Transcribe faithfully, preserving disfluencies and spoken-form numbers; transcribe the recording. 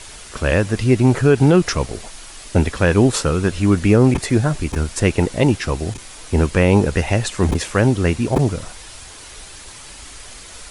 declared that he had incurred no trouble, and declared also that he would be only too happy to have taken any trouble in obeying a behest from his friend Lady Ongar.